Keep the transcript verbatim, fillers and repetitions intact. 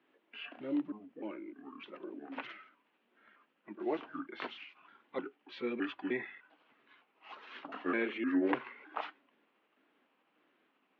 Number one. Where's number one? Number one. Yes. So basically, as usual,